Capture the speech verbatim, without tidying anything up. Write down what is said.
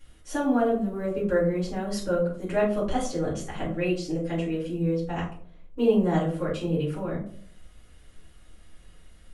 Some one of the worthy burghers now spoke of the dreadful pestilence that had raged in the country a few years back, meaning that of fourteen eighty-four.